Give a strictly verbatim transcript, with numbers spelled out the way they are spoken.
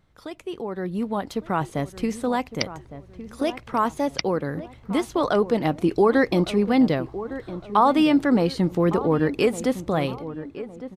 Click the order you want to process to select it. Click Process Order. This will open up the order entry window. All the information for the order is displayed.